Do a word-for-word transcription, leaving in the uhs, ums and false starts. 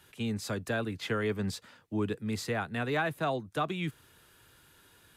in, so Daly Cherry Evans would miss out. Now, the A F L W